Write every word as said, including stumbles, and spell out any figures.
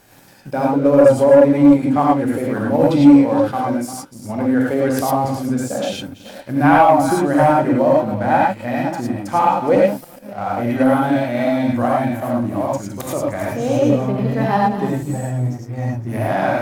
Down below as well, maybe you can comment your favorite emoji or comments one of your favorite songs from this session. And now I'm super happy to welcome back and to talk with uh, Adriana and Brian from the Altards. What's up, guys? Hey, thank you for having us. Yeah.